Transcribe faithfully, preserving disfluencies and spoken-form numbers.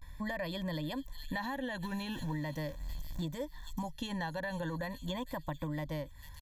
உள்ள ரயில் நிலையம் நஹர்லகுனில் உள்ளது. இது முக்கிய நகரங்களுடன் இணைக்கப்பட்டுள்ளது.